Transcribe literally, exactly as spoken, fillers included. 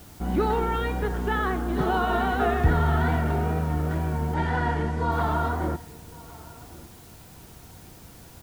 You're right beside me, Lord.